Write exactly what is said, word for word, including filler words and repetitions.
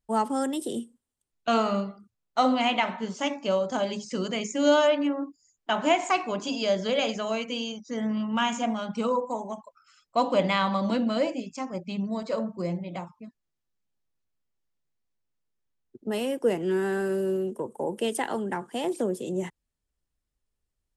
phù hợp hơn đấy chị. Ờ, ông ấy hay đọc từ sách kiểu thời lịch sử thời xưa ấy, nhưng đọc hết sách của chị ở dưới này rồi thì ừ, mai xem mà thiếu có, có, có quyển nào mà mới mới thì chắc phải tìm mua cho ông quyển để đọc nhá. Mấy quyển uh, của cổ kia chắc ông đọc hết rồi chị nhỉ?